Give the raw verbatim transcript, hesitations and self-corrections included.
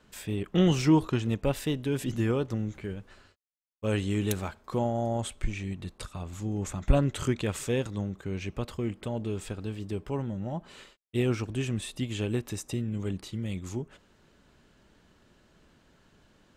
Ça fait onze jours que je n'ai pas fait de vidéo, donc euh, ouais, il y a eu les vacances, puis j'ai eu des travaux, enfin plein de trucs à faire, donc euh, j'ai pas trop eu le temps de faire de vidéos pour le moment. Et aujourd'hui je me suis dit que j'allais tester une nouvelle team avec vous.